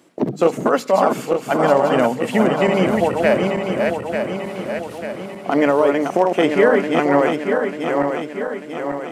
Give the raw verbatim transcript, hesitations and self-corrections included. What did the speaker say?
So first off, I'm going to, you know, if you would give me four K, I'm going to write four K here, I'm going to write here, I'm going to write here.